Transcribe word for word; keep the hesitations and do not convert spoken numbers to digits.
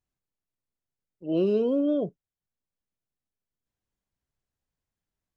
โอ้